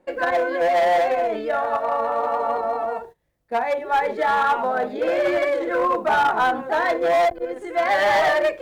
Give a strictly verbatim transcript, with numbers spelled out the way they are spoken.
Гайлея, кай важа мої любанка, не зверки,